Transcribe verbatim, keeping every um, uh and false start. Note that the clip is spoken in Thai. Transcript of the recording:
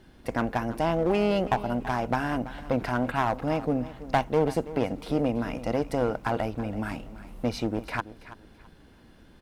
กิจกรรมกลางแจ้งวิ่งออกกำลังกายบ้างเป็นครั้งคราวเพื่อให้คุณแตกได้รู้สึกเปลี่ยนที่ใหม่ๆจะได้เจออะไรใหม่ๆในชีวิตค่ะ